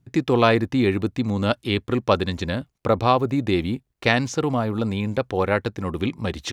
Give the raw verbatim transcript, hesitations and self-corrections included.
ആയിരത്തി തൊള്ളായിരത്തി എഴുപത്തിമൂന്ന് ഏപ്രിൽ പതിനഞ്ചിന് പ്രഭാവതി ദേവി ക്യാൻസറുമായുള്ള നീണ്ട പോരാട്ടത്തിനൊടുവിൽ മരിച്ചു.